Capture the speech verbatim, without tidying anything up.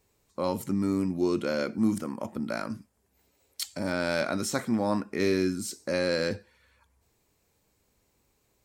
of the moon would uh, move them up and down. Uh, and the second one is uh,